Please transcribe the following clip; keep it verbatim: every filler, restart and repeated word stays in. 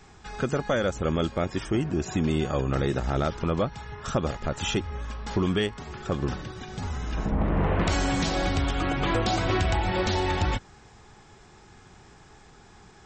کترپای را سره مل پاتې شوي د سیمې او نړۍ د حالاتونه به خبر پاتې شي. خلومبه خبرونه.